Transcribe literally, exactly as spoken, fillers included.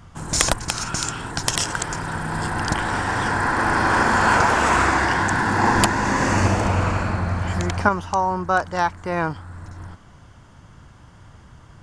Here he comes hauling butt back down.